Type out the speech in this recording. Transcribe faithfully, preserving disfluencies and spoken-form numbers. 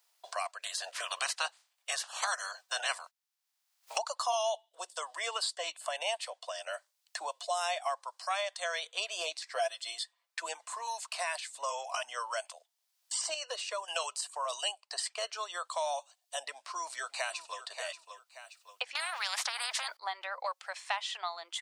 properties in Chula Vista is harder than ever. Book a call with the Real Estate Financial Planner to apply our proprietary eighty-eight strategies to improve cash flow on your rental. See the show notes for a link to schedule your call and improve your cash flow today. If you're a real estate agent, lender, or professional in